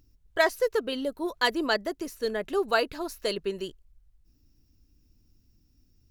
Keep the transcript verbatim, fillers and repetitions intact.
ప్రస్తుత బిల్లుకు అది మద్దతిస్తున్నట్లు వైట్ హౌస్ తెలిపింది.